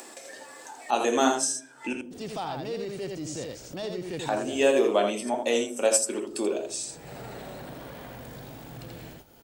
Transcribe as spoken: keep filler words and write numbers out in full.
Además, Secretaría de Urbanismo e Infraestructuras.